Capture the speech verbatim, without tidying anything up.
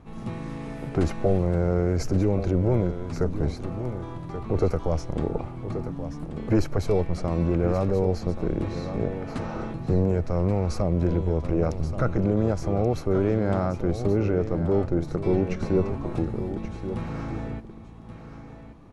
То есть полный стадион, трибуны, церковь. Вот это классно было. Вот это классно было. Весь поселок на самом деле радовался. То есть, и мне это, ну, на самом деле было приятно. Как и для меня самого в свое время, то есть лыжи это был, то есть такой лучик света в какой-то лучик света.